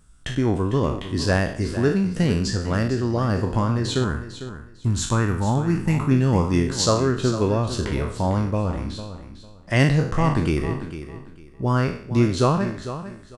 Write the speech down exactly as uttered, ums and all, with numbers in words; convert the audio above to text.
to be overlooked is that if living things have landed alive upon this earth, in spite of all we think we know of the accelerative velocity of falling bodies, and have propagated, why, the exotic